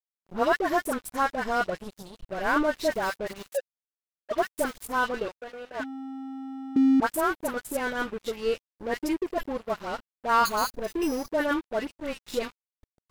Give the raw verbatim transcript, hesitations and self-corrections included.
भवतः संस्थातः बहिः परामर्शदातरि संस्थावलोकनेन असां समस्यानां विषये न चिन्तितपूर्वः ताः प्रति नूतनं परिप्रेक्ष्यं